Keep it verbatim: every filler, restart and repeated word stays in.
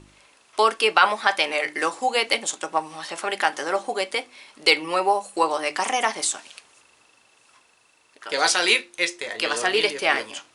porque vamos a tener los juguetes, nosotros vamos a ser fabricantes de los juguetes del nuevo juego de carreras de Sonic. Que va a salir este año. Que va a salir este año.